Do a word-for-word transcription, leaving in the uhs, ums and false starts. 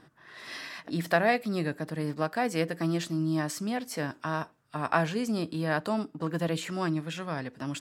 И вторая книга, которая есть в блокаде, это, конечно, не о смерти, а о жизни и о том, благодаря чему они выживали. Потому что